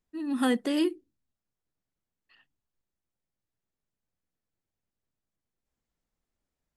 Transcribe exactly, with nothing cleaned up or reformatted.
Ừ, hơi tiếc.